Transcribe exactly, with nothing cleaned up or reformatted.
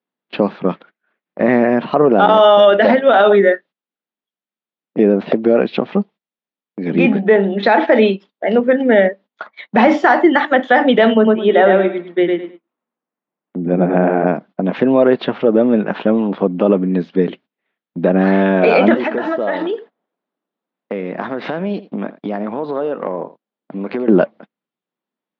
شفرة. آه الحرب العالمية. اه ده حلو قوي ده ايه ده، بتحبي ورقة شفرة؟ غريبة جدا، مش عارفه ليه مع انه فيلم. بحس ساعات ان احمد فهمي دمه تقيل قوي بالنسبه لي. ده انا انا فيلم ورقة شفرة ده من الافلام المفضلة بالنسبة لي. ده انا إيه، انت عندي بتحب احمد قصة. فهمي؟ إيه احمد فهمي م- يعني وهو صغير اه اما كبر لا.